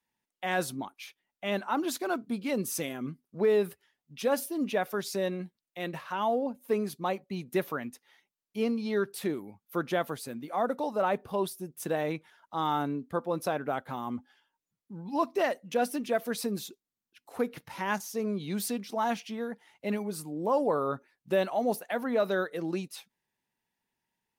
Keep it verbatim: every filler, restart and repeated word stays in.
as much. And I'm just going to begin, Sam, with Justin Jefferson and how things might be different in year two for Jefferson. The article that I posted today on purple insider dot com looked at Justin Jefferson's quick passing usage last year, and it was lower than almost every other elite